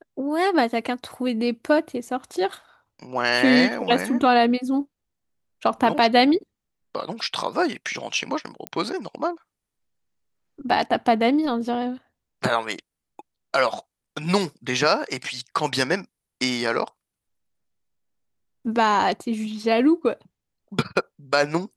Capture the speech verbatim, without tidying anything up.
Ouais, bah t'as qu'à trouver des potes et sortir. Tu, Ouais, tu restes tout le ouais. temps à la maison. Genre, t'as Non, pas d'amis? bah non, je travaille et puis je rentre chez moi, je vais me reposer, normal. Bah t'as pas d'amis, on dirait. Bah non, mais alors, non, déjà, et puis quand bien même, et alors? Bah t'es juste jaloux, quoi. Bah non.